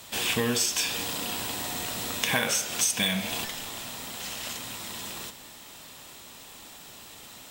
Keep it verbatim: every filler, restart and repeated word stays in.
First test stand.